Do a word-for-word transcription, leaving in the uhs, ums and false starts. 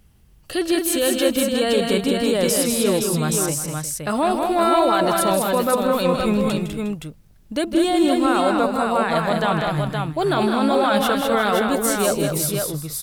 Kejiti ejedidia ejedidia suye okumase. Ehon kwa wa de tonfo bebro impimdu. De bia ni ho a obekwa wa ehodam. Wona mhono wa ahwefora obetia obisu.